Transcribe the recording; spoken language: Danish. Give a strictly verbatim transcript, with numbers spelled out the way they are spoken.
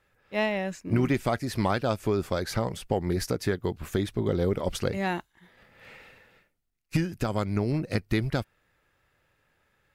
Ja, ja, sådan. Nu er det faktisk mig, der har fået Frederikshavns borgmester til at gå på Facebook og lave et opslag. Ja. Gid, der var nogen af dem, der